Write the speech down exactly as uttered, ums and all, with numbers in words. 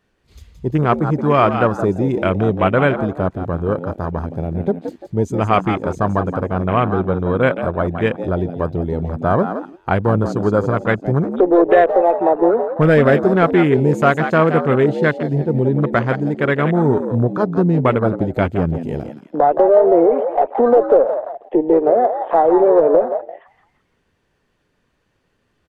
ඉතින් අපි හිතුවා අද දවසේදී මේ බඩවැල් පිළිකා පිළිබඳව කතා බහ කරන්නට. මේ සඳහා අපි සම්බන්ධ කරගන්නවා මෙල්බන් නුවර වෛද්‍ය ලලිත් බද්රුලිය මහතාව. අයබෝන සුබ දවසක් වෛද්‍යතුමනි. සුබ දවසක් මගුල්. හොඳයි වෛද්‍යතුමනි, අපි මේ සාකච්ඡාවට ප්‍රවේශයක් විදිහට මුලින්ම පැහැදිලි කරගමු මොකක්ද මේ බඩවැල් පිළිකා කියන්නේ කියලා. බඩවැලේ ඇතුළත තිබෙන ශරීරවල